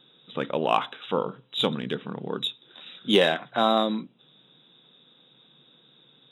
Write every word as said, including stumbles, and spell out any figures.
it's like a lock for so many different awards. Yeah. Um,